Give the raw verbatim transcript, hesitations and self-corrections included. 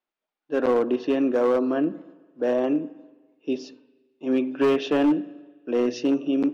The Rhodesian government banned his immigration, placing him